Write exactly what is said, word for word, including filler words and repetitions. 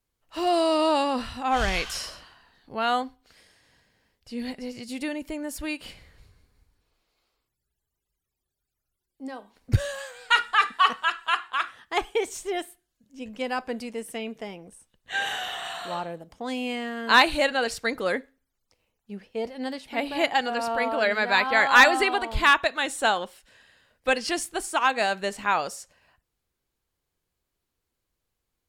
Oh, all right. Well, do you did you do anything this week? No. It's just you get up and do the same things. Water the plants. I hit another sprinkler. You hit another sprinkler? I hit another oh, sprinkler in my no. backyard. I was able to cap it myself, but it's just the saga of this house.